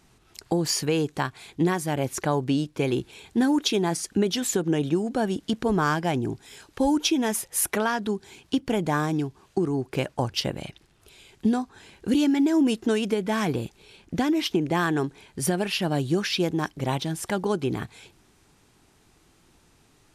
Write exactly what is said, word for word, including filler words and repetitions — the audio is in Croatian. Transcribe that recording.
O sveta nazaretska obitelji, nauči nas međusobnoj ljubavi i pomaganju, pouči nas skladu i predanju u ruke očeve. No, vrijeme neumitno ide dalje. Današnjim danom završava još jedna građanska godina.